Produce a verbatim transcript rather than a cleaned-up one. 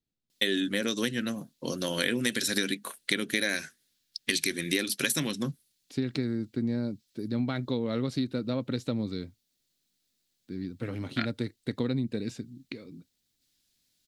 El mero dueño, ¿no? O no, era un empresario rico. Creo que era el que vendía los préstamos, ¿no? Sí, el que tenía, tenía un banco o algo así, daba préstamos de, de vida. Pero Ah, imagínate, te cobran intereses. ¿Qué onda?